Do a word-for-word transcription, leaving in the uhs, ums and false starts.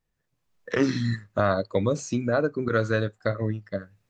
Ah, como assim? Nada com groselha ficar ruim, cara.